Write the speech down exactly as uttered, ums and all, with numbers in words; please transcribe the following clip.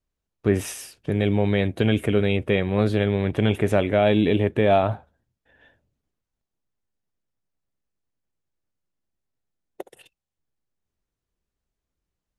Pues en el momento en el que lo necesitemos, en el momento en el que salga el, el G T A.